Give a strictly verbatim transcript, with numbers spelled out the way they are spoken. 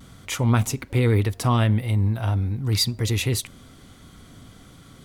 traumatic period of time in um, recent British history.